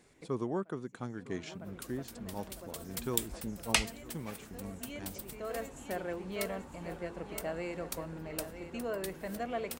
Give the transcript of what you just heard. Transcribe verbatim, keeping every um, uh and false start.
So the work of the congregation increased and multiplied until it seemed almost too much for human capacity. Se reunieron en el Teatro Picadero con el objetivo de defender la lectura.